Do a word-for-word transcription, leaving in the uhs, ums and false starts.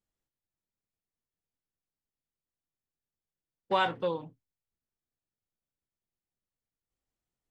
Cuarto.